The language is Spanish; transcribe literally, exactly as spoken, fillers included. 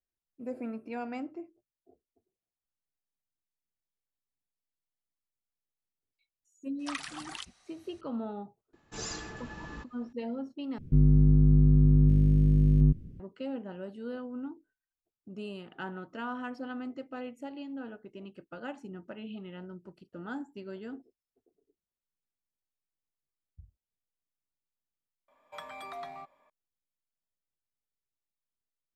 Definitivamente. Sí, sí, sí, sí, como, como consejos financieros, algo que de verdad lo ayude a uno de, a no trabajar solamente para ir saliendo de lo que tiene que pagar, sino para ir generando un poquito más, digo yo.